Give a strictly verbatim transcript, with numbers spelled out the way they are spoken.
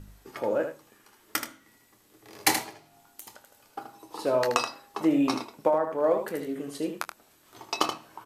pull it. So the bar broke, as you can see.